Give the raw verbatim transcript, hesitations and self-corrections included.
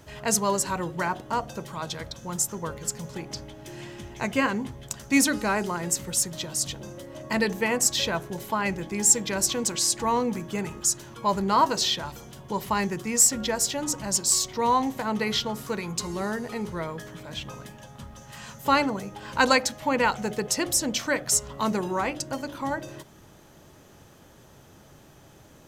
as well as how to wrap up the project once the work is complete. Again, these are guidelines for suggestion. An advanced chef will find that these suggestions are strong beginnings, while the novice chef will find that these suggestions as a strong foundational footing to learn and grow professionally. Finally, I'd like to point out that the tips and tricks on the right of the card